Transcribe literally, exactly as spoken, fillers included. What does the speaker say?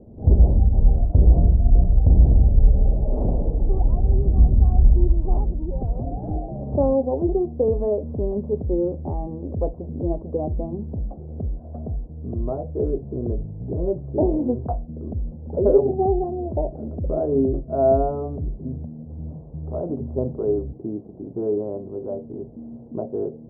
So, what was your favorite scene to shoot and what to, you know, to dance in? My favorite scene to dance in? Are you probably, um, probably the contemporary piece at the very end was actually my favorite.